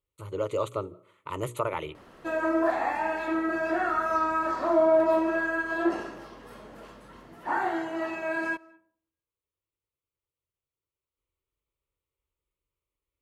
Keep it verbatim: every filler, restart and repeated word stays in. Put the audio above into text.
افتح دلوقتي اصلا على الناس تتفرج عليه.